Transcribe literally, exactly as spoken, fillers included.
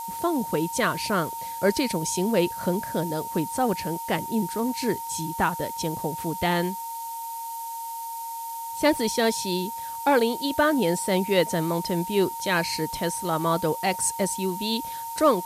放回架上，而这种行为很可能会造成感应装置极大的监控负担。下次消息，二零一八年三月在 Mountain View 驾驶 Tesla Model X S U V 撞